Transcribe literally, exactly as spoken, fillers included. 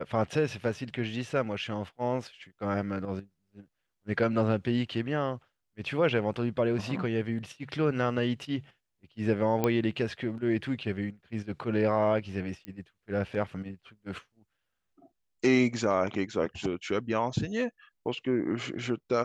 Enfin, tu sais, c'est facile que je dis ça. Moi, je suis en France, je suis quand même dans une... On est quand même dans un pays qui est bien, hein. Mais tu vois, j'avais entendu parler aussi quand il y avait eu le cyclone là en Haïti et qu'ils avaient envoyé les casques bleus et tout, et qu'il y avait eu une crise de choléra, qu'ils avaient essayé d'étouffer l'affaire, enfin, mais des trucs de fou. Exact, exact. Tu, tu as bien renseigné parce que je, je t'a-